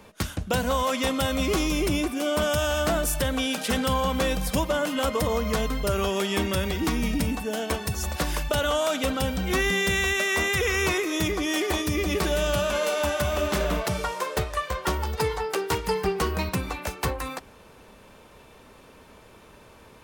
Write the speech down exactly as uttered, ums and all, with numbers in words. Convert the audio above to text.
برای من عید است دمی که نام تو بر لباید، برای من عید است، برای من عید